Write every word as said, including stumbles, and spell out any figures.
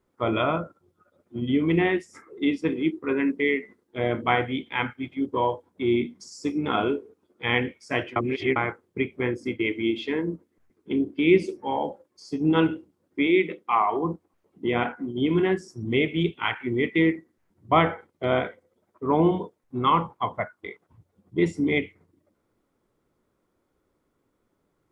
color. Luminance is represented uh, by the amplitude of a signal and saturation by frequency deviation. In case of signal fade out, yeah, luminance may be attenuated, but uh, chrome not affected. This may